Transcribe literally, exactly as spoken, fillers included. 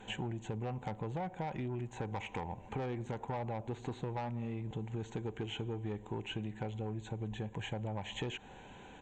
ulicę Bronka Kozaka i ulicę Basztową. Projekt zakłada dostosowanie ich do dwudziestego pierwszego wieku, czyli każda ulica będzie posiadała ścieżkę.